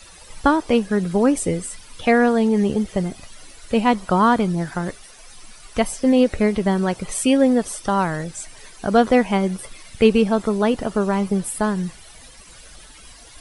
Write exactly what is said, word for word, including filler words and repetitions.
thought they heard voices caroling in the infinite. They had God in their hearts. Destiny appeared to them like a ceiling of stars. Above their heads, they beheld the light of a rising sun.